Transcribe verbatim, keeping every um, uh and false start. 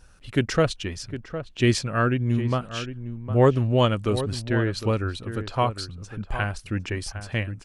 He could trust Jason. Could trust Jason already knew Jason much. Already knew much. More than one of those More mysterious, one of those letters mysterious of the toxins had passed through Jason's hands.